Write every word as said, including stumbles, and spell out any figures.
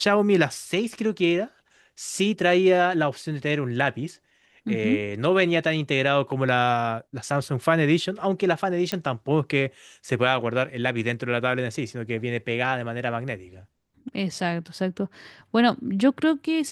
Xiaomi, la seis creo que era, sí traía la opción de tener un lápiz. Ujú. Eh, no venía tan integrado como la, la Samsung Fan Edition, aunque la Fan Edition tampoco es que se pueda guardar el lápiz dentro de la tablet en sí, sino que viene pegada de manera magnética. Exacto, exacto. Bueno, yo creo que